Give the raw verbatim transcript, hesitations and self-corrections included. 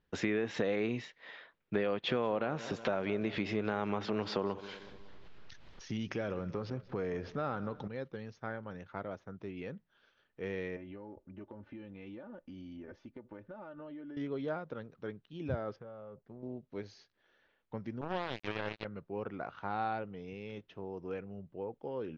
Así de seis, de ocho horas, está bien difícil nada más uno solo. Sí, claro, entonces pues nada, ¿no? Como ella también sabe manejar bastante bien, eh, yo, yo confío en ella y así que pues nada, ¿no? Yo le digo ya, tran- tranquila, o sea, tú pues continúa, yo ya, ya me puedo relajar, me echo, duermo un poco y